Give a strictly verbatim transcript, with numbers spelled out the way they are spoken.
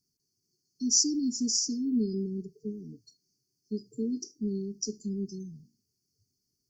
As soon as he saw me in the crowd, he called me to come down.